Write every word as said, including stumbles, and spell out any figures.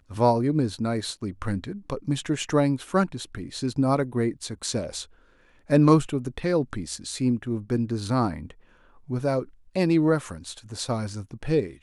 The volume is nicely printed, but Mister Strang's frontispiece is not a great success, and most of the tailpieces seem to have been designed without any reference to the size of the page.